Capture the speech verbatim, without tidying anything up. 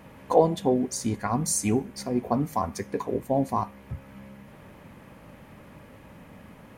乾燥是減少細菌繁殖的好方法